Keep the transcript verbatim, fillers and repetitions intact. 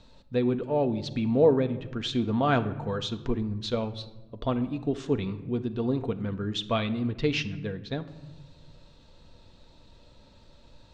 they would always be more ready to pursue the milder course of putting themselves upon an equal footing with the delinquent members by an imitation of their example.